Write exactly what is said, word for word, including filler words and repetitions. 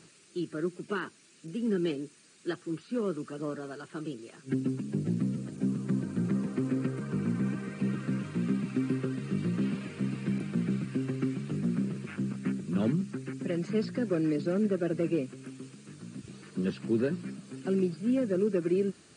i per ocupar dignament la funció educadora de la família. Nom? Francesca Bonmaison de Verdaguer. Nascuda? El migdia de l'u d'abril